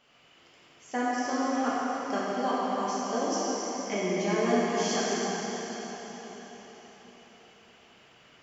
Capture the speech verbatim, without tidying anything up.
Samsung Hub The Plot Hostels and Jalan Ishak.